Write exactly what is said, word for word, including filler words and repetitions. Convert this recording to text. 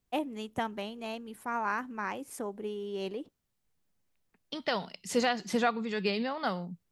Emily também, né, me falar mais sobre ele. Então, você já, você joga o videogame ou não?